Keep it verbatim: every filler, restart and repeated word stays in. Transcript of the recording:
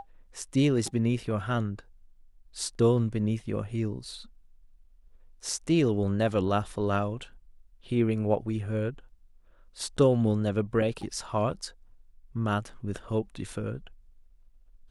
Steel is beneath your hand, stone beneath your heels. Steel will never laugh aloud, hearing what we heard. Stone will never break its heart, mad with hope deferred.